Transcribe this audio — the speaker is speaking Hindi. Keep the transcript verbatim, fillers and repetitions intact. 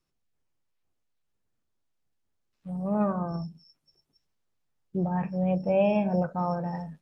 हाँ, भरने पे हल्का हो रहा है।